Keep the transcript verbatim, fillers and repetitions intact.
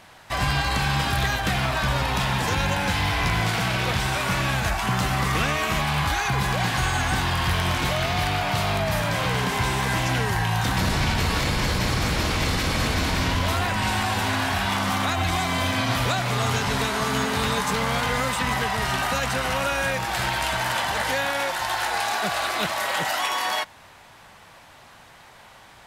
Thanks, everybody. Thank you.